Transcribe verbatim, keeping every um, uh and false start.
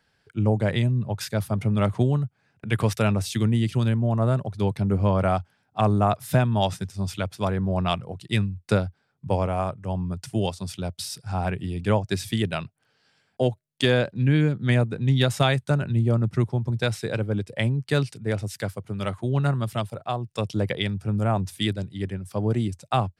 logga in och skaffa en prenumeration. Det kostar endast tjugonio kronor i månaden och då kan du höra alla fem avsnitt som släpps varje månad och inte bara de två som släpps här i gratisfeeden. Och eh, nu med nya sajten nyöneproduktion punkt se är det väldigt enkelt. Dels att skaffa prenumerationen men framför allt att lägga in prenumerantfeeden i din favoritapp.